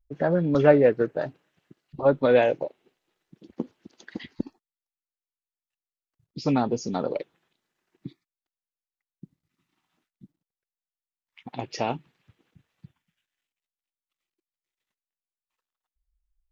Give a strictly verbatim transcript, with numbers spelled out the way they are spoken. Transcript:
Time में मजा ही आ जाता है। बहुत मजा आता है। सुना दो सुना दो भाई। अच्छा।